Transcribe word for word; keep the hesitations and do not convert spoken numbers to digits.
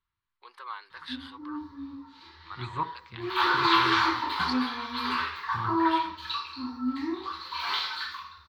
وانت ما عندكش خبره، ما انا هقول بالظبط لك يعني مش مش هينفع. مثلا. مم.